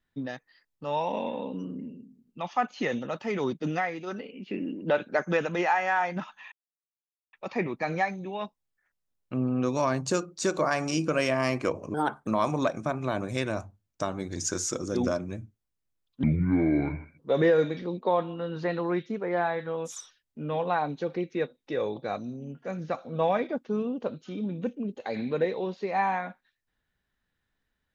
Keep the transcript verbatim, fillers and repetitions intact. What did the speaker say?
Là nó nó phát triển và nó thay đổi từng ngày luôn ấy chứ, đặc, đặc biệt là bây giờ a i nó nó thay đổi càng nhanh đúng không? Ừ, đúng rồi, trước trước có ai nghĩ con a i kiểu Ngon. nói một lệnh văn làm được hết à? Toàn mình phải sửa sửa dần Đúng. dần đấy. Đúng rồi. Và bây giờ mấy cái con generative a i nó nó làm cho cái việc kiểu cả các giọng nói các thứ, thậm chí mình vứt một cái ảnh vào đấy, ô xê a